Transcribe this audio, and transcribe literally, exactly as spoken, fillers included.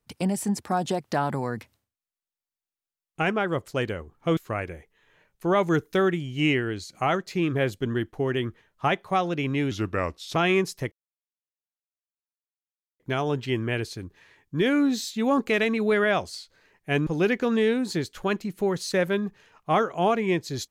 innocence project dot org. I'm Ira Flato, host Friday. For over thirty years, our team has been reporting high-quality news about science, technology, and medicine. News you won't get anywhere else. And political news is twenty-four seven. Our audience is